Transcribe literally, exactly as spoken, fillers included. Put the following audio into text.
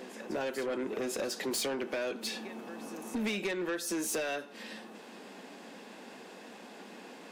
not everyone is as concerned about vegan versus uh,